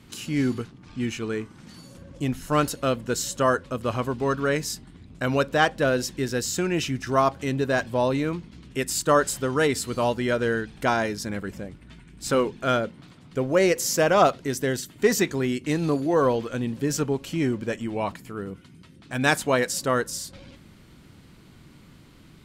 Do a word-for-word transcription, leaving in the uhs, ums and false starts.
cube, usually, in front of the start of the hoverboard race. And what that does is as soon as you drop into that volume, it starts the race with all the other guys and everything. So uh, the way it's set up is there's physically in the world an invisible cube that you walk through. And that's why it starts